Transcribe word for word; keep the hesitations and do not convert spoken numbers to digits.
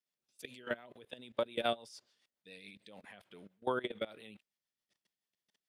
figure out with anybody else. They don't have to worry about any